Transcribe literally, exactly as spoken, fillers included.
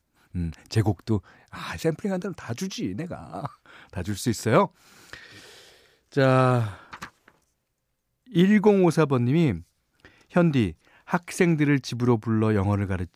음, 제 곡도 아, 샘플링 한다면 다 주지 내가. 다 줄 수 있어요. 자, 일공오사 번님이 현디 학생들을 집으로 불러 영어를 가르,